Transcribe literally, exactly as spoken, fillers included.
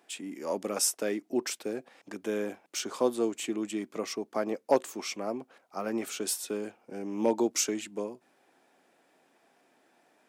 ci obraz tej uczty, gdy przychodzą ci ludzie i proszą: Panie, otwórz nam, ale nie wszyscy mogą przyjść, bo